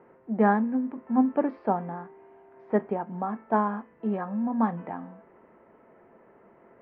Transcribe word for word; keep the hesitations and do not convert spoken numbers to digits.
dan mempersona setiap mata yang memandang.